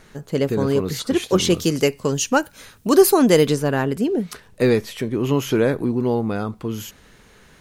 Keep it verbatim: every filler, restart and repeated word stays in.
telefonu, telefonu yapıştırıp o şekilde konuşmak. Bu da son derece zararlı değil mi? Evet, çünkü uzun süre uygun olmayan pozisyon